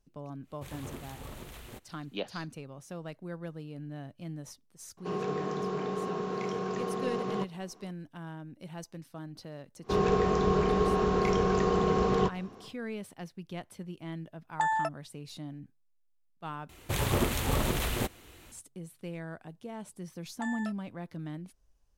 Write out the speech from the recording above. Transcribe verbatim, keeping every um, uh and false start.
people on both ends of that time yes. timetable. So like we're really in the in the, the squeeze of that as well. So it's good, and it has been um, it has been fun to to chat. I'm curious as we get to the end of our conversation, Bob. Is there a guest? Is there someone you might recommend